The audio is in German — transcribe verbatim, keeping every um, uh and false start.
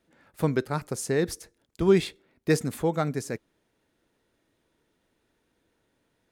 vom Betrachter selbst durch dessen Vorgang des Erkennens